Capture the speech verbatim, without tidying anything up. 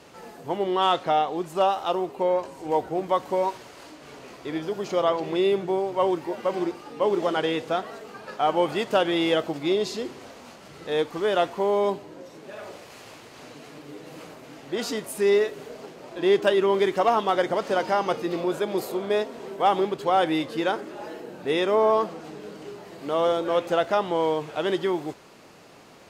nko mu mwaka uza ari uko bakumva ko ibi byo gushora umwimbu bawurirwa na leta abo vyitabira ku bwinshi kubera ko bishitse leta irongera ikabahamagara ikabatera kamati ni muze musume wa mwimbu twabikira rero no no terakamo abene gihugu